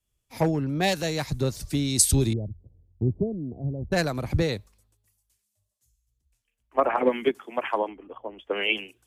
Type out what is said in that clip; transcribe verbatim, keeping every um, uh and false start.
حول ماذا يحدث في سوريا. وسام اهلا وسهلا، مرحبا. مرحبا بك ومرحبا بالاخوه المستمعين.